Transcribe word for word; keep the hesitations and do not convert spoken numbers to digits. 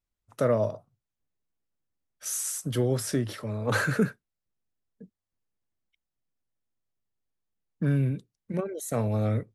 だったら、す浄水器かな。うん。マミさんは